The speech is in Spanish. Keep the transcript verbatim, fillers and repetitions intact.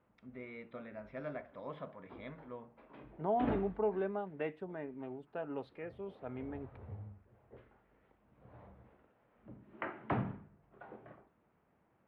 de tolerancia a la lactosa, por ejemplo. No, ningún problema. De hecho, me, me gustan los quesos. A mí me...